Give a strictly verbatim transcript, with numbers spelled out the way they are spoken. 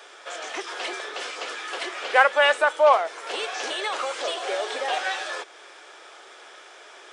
Gotta play S F four.